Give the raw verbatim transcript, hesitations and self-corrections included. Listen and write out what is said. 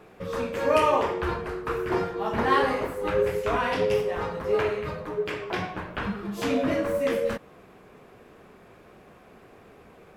She drove on mallets and stripes down the day. She minces